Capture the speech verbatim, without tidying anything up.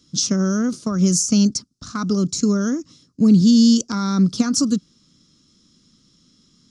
Sure, for his Saint Pablo tour when he um, canceled the